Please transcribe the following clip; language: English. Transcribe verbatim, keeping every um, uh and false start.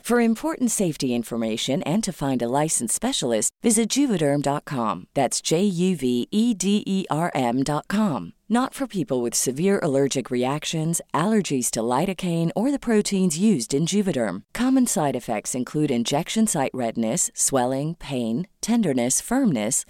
For important safety information and to find a licensed specialist, visit Juvederm dot com. That's J U V E D E R M dot com. Not for people with severe allergic reactions, allergies to lidocaine, or the proteins used in Juvederm. Common side effects include injection site redness, swelling, pain, tenderness, firmness,